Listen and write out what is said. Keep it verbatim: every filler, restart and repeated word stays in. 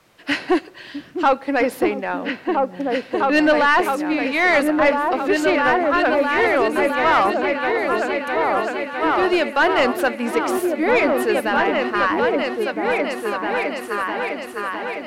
How can I say no? How can I say no? In the last few years, I've officiated one hundred years as well. Through the abundance of these experiences that I've had.